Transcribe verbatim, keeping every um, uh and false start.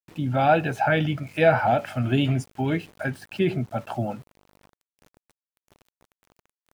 die Wahl des heiligen Erhard von Regensburg als Kirchenpatron.